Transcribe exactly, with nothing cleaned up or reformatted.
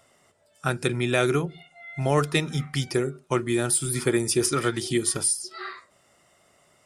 Ante el milagro, Morten y Peter olvidan sus diferencias religiosas.